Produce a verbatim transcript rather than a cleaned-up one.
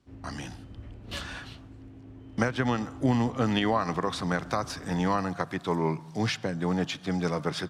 Amin. Mergem în, unu, în Ioan, vă rog să mă iertați, în Ioan, în capitolul unsprezece, de unde citim de la versetul